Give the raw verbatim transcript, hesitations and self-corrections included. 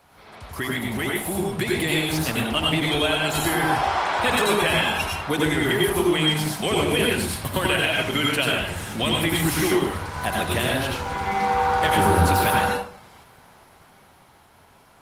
Creating great food, big games, and an unbeatable atmosphere. Head to the Cache. Whether you're here for the wings, or the wins, or to have a good time, one thing's for sure. At the Cache, everyone's a fan.